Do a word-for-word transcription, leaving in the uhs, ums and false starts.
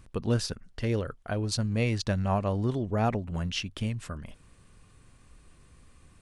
But listen, Taylor, I was amazed and not a little rattled when she came for me.